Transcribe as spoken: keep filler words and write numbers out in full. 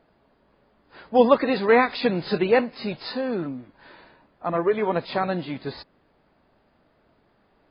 Well, look at his reaction to the empty tomb. And I really want to challenge you to